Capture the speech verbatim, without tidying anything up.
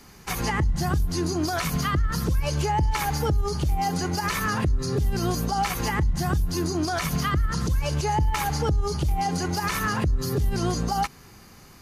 That talk too much, I wake up. Who cares about little boys that talk too much? I wake up. Who cares about little boys?